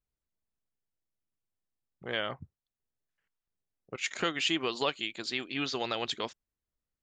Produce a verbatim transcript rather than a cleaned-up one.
Yeah. Which Kokushiba was lucky because he he was the one that went to go